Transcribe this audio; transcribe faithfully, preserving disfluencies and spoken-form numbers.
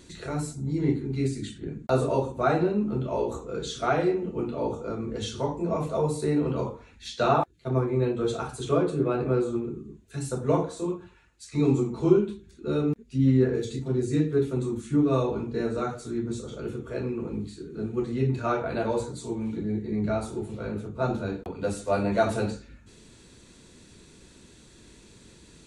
krass Mimik und Gestik spielen. Also auch weinen und auch äh, schreien und auch ähm, erschrocken oft aussehen und auch stark. Die Kamera ging dann durch achtzig Leute, wir waren immer so ein fester Block so. Es ging um so einen Kult, ähm, die stigmatisiert wird von so einem Führer und der sagt so, ihr müsst euch alle verbrennen, und dann wurde jeden Tag einer rausgezogen in den, in den Gasofen, weil er verbrannt halt. Und das war, dann gab es halt